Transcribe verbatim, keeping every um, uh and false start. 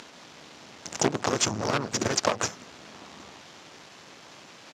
кубок против милана играть как